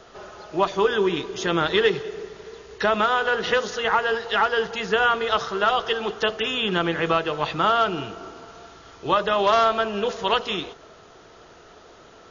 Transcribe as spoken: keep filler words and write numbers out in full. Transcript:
وحلو شمائله، كمال الحرص على التزام أخلاق المتقين من عباد الرحمن، ودوام النفرة